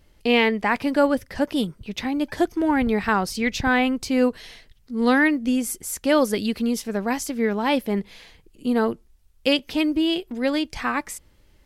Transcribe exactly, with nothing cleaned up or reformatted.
And that can go with cooking. You're trying to cook more in your house. You're trying to learn these skills that you can use for the rest of your life. And, you know, it can be really taxing